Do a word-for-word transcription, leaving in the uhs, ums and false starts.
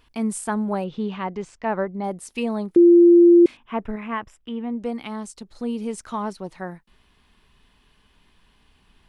In some way he had discovered Ned's feeling, had perhaps even been asked to plead his cause with her.